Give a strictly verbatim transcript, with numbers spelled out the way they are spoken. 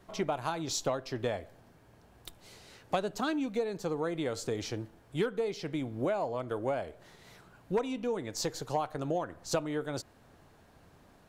To you about how you start your day. By the time you get into the radio station, your day should be well underway. What are you doing at six o'clock in the morning? Some of you are going to